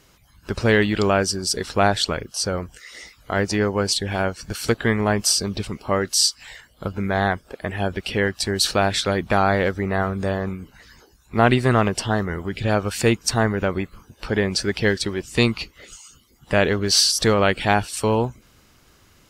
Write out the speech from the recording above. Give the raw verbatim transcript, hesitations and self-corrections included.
the player utilizes a flashlight. So our idea was to have the flickering lights in different parts of the map and have the character's flashlight die every now and then. Not even on a timer. We could have a fake timer that we put in so the character would think that it was still like half full,